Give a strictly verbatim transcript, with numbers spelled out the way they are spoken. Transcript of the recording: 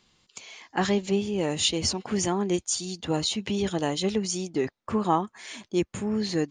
Arrivée chez son cousin, Letty doit subir la jalousie de Cora, l'épouse